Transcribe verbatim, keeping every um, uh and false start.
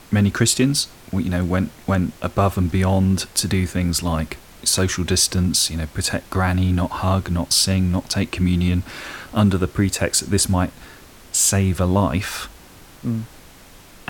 many Christians, you know, went went above and beyond to do things like social distance, you know, protect granny, not hug, not sing, not take communion, under the pretext that this might save a life. Mm.